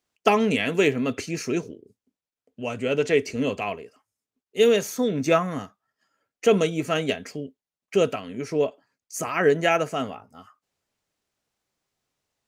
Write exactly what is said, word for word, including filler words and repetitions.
当年为什么批《水浒》，我觉得这挺有道理的。因为宋江啊这么一番演出，这等于说砸人家的饭碗啊。